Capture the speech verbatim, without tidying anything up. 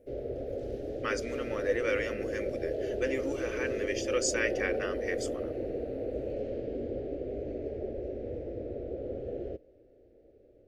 مضمون مادری برایم مهم بوده، ولی روح هر نوشته را سعی کردم حفظ کنم.